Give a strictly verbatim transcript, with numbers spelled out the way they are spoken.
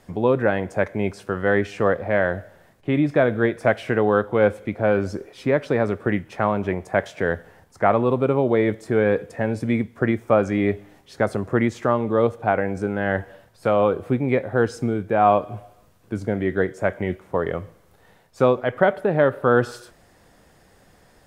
blow drying techniques for very short hair. Katie's got a great texture to work with because she actually has a pretty challenging texture. It's got a little bit of a wave to it, tends to be pretty fuzzy. She's got some pretty strong growth patterns in there. So if we can get her smoothed out, this is going to be a great technique for you. So I prepped the hair first.